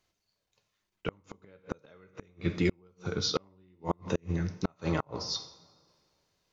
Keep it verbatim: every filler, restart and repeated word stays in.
Don't forget that everything you deal with is only one thing and nothing else.